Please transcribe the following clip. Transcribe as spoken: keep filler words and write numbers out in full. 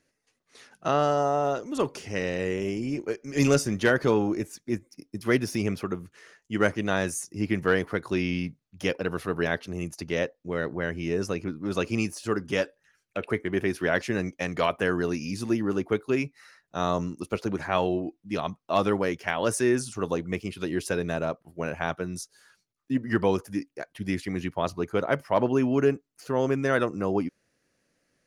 Uh, it was okay. I mean, listen, Jericho, it's it, it's great to see him sort of, you recognize he can very quickly get whatever sort of reaction he needs to get where, where he is. Like, it was like he needs to sort of get a quick babyface reaction and, and got there really easily, really quickly. Um, especially with how the other way Callis is, sort of like making sure that you're setting that up when it happens. You're both to the, to the extreme as you possibly could. I probably wouldn't throw him in there. I don't know what you